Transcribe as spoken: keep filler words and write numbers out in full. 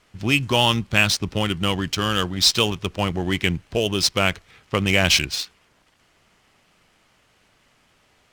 Have we gone past the point of no return, or are we still at the point where we can pull this back from the ashes?